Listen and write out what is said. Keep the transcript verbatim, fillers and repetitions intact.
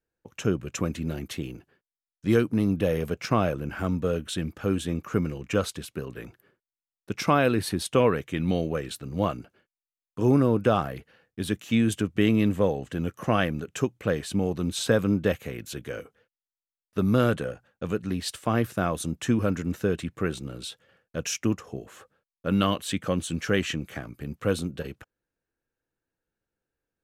October twenty nineteen, the opening day of a trial in Hamburg's imposing criminal justice building. The trial is historic in more ways than one. Bruno Dai is accused of being involved in a crime that took place more than seven decades ago. The murder of at least five thousand two hundred thirty prisoners at Stutthof, a Nazi concentration camp in present-day